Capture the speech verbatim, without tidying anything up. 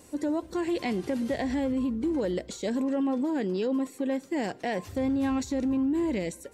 وتوقع أن تبدأ هذه الدول شهر رمضان يوم الثلاثاء الثاني عشر من مارس